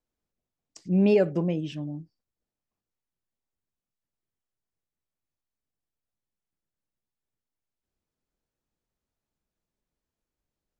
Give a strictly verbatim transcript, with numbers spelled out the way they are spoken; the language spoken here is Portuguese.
Medo mesmo.